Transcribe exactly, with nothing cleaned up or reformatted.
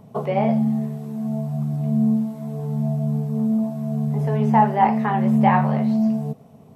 bit. And so we just have that kind of established.